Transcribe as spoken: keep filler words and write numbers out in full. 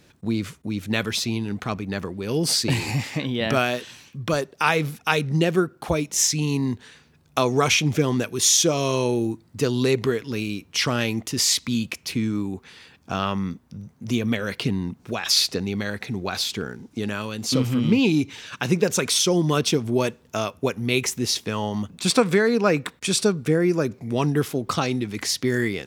we've we've never seen and probably never will see. yeah. But but I've I'd never quite seen a Russian film that was so deliberately trying to speak to um, the American West and the American Western, you know? And so mm-hmm. for me, I think that's like so much of what, uh, what makes this film just a very like, just a very like wonderful kind of experience.